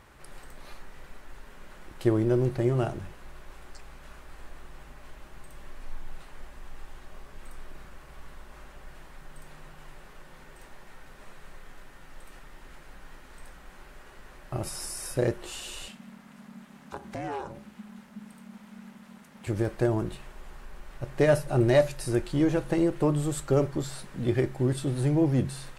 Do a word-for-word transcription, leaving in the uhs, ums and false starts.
Que eu ainda não tenho nada. Às sete. Até a... Deixa eu ver até onde. Até a, a Nefts aqui eu já tenho todos os campos de recursos desenvolvidos.